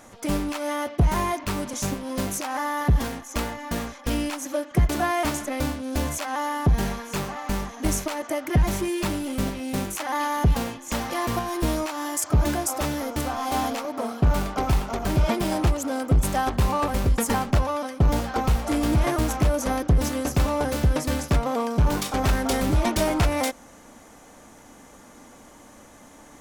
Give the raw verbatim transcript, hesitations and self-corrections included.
Ты мне опять будешь сниться, из ВК твоя страница, без фотографий лица. Я поняла, сколько стоит твоя любовь. Мне не нужно быть с тобой, быть собой. Ты не успел за той звездой, той звездой. Она не гоняет.